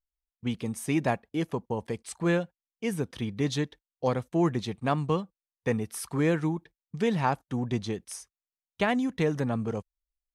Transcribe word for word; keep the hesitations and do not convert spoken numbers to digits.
We can say that if a perfect square is a three-digit or a four-digit number, then its square root will have two digits. Can you tell the number of